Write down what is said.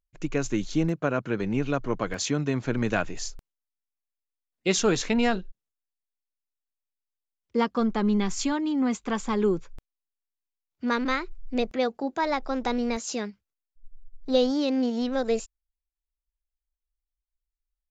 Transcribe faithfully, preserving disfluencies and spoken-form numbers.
prácticas de higiene para prevenir la propagación de enfermedades. ¡Eso es genial! La contaminación y nuestra salud. Mamá, me preocupa la contaminación. Leí en mi libro de